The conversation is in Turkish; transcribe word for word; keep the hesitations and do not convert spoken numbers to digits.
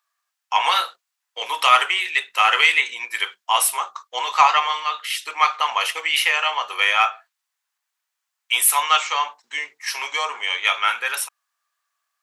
Ama onu darbeyle, darbeyle indirip asmak, onu kahramanlaştırmaktan başka bir işe yaramadı veya insanlar şu an bugün şunu görmüyor. Ya Menderes